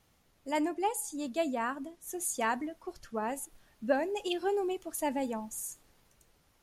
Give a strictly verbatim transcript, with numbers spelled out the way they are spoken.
La noblesse y est gaillarde, sociable, courtoise, bonne et renommée pour sa vaillance.